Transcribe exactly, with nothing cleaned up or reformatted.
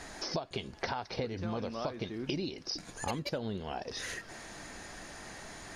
Fucking cock-headed motherfucking lies, idiots. I'm telling lies.